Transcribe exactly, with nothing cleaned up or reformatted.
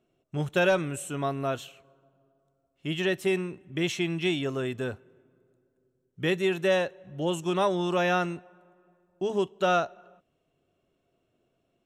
Muhterem Müslümanlar, hicretin beşinci yılıydı. Bedir'de bozguna uğrayan, Uhud'da